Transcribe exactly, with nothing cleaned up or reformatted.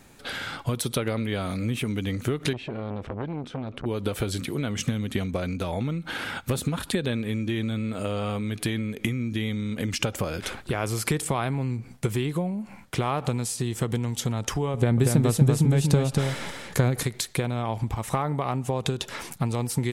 Heutzutage haben die ja nicht unbedingt wirklich äh, eine Verbindung zur Natur, dafür sind die unheimlich schnell mit ihren beiden Daumen. Was macht ihr denn in denen, äh, mit denen in dem, im Stadtwald? Ja, also es geht vor allem um Bewegung. Klar, dann ist die Verbindung zur Natur. Wer ein bisschen, Wer ein bisschen was wissen möchte, möchte, kriegt gerne auch ein paar Fragen beantwortet. Ansonsten geht